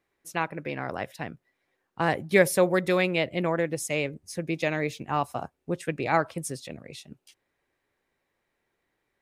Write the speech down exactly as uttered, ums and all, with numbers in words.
It's not going to be in our lifetime. Uh, yeah, so we're doing it in order to save. This would be Generation Alpha, which would be our kids' generation.